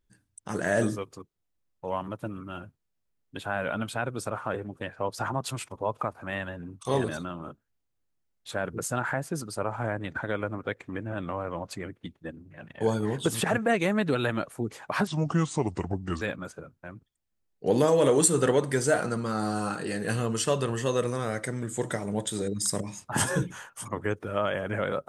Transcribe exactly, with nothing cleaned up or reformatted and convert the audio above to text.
على الاقل. بالظبط. هو عامة مش عارف، انا مش عارف بصراحة ايه ممكن يحصل. هو بصراحة ماتش مش متوقع تماما يعني، خالص. انا مش عارف، بس انا حاسس بصراحة يعني الحاجة اللي انا متأكد منها ان هو هيبقى ماتش جامد جدا هو يعني. هيبقى ماتش بس مش عارف بقى جامد ولا مقفول، او حاسس ممكن يوصل لضربات جزاء مثلا، فاهم؟ والله هو لو وصل ضربات جزاء انا ما يعني انا مش هقدر مش هقدر ان انا اكمل فرجه على ماتش زي ده الصراحه. بجد اه يعني